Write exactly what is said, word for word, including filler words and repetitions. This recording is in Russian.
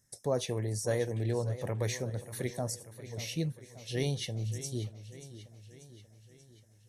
Расплачивались за это миллионы порабощенных африканских мужчин, женщин и детей.